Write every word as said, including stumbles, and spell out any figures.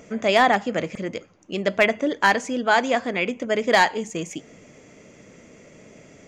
தயாராகி வருகிறது. இந்த படத்தில் அரசியல்வாதியாக நடித்து வருகிறார் எஸ் ஏ சி.